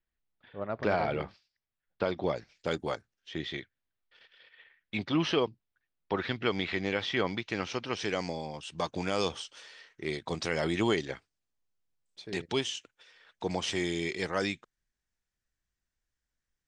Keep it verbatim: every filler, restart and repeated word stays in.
Te van a poner Claro, allí. tal cual, tal cual. Sí, sí. Incluso, por ejemplo, mi generación, viste, nosotros éramos vacunados eh, contra la viruela. Sí, Después, como se erradicó